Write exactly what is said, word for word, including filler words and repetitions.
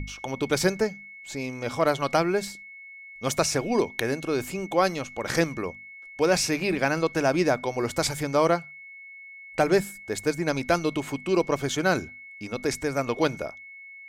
como tu presente, sin mejoras notables? ¿No estás seguro que dentro de cinco años, por ejemplo, puedas seguir ganándote la vida como lo estás haciendo ahora? Tal vez te estés dinamitando tu futuro profesional y no te estés dando cuenta.